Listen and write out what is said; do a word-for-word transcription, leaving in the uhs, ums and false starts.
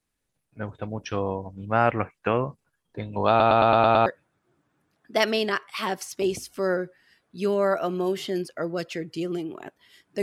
Me gusta mucho mimarlos y todo. Tengo gatos. That may not have space for your emotions or what you're dealing with.